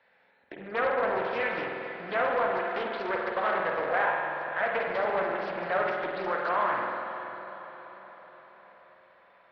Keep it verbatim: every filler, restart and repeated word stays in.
No one would hear you. No one would think you were at the bottom of the well. I bet no one would even notice that you were gone.